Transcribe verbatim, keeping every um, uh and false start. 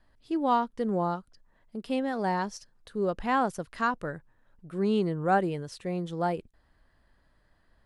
He walked and walked, and came at last to a palace of copper, green and ruddy in the strange light.